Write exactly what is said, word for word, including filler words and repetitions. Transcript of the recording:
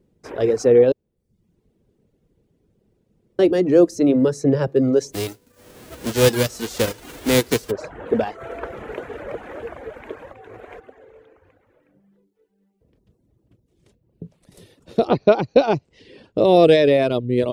like I said earlier, like my jokes, then you mustn't have been listening. Enjoy the rest of the show. Merry Christmas. Goodbye. Oh, that Adam, you know.